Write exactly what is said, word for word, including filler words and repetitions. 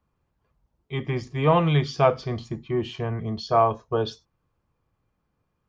It is the only such institution in South West.